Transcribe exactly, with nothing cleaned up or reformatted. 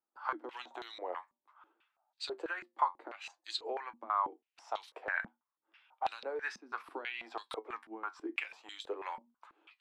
Hope everyone's doing well. So today's podcast is all about self-care. And I know this is a phrase or a couple of words that gets used a lot.